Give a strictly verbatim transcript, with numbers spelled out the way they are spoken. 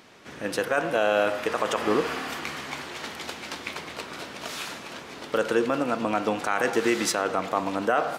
Lanjutkan, uh, kita kocok dulu. Pada treatment mengandung karet, jadi bisa gampang mengendap.